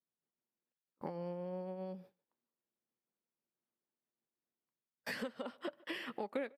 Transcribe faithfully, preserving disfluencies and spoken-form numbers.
어. 어 그래